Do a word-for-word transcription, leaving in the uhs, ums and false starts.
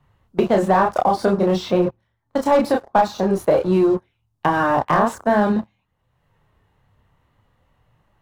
because that's also going to shape the types of questions that you uh, ask them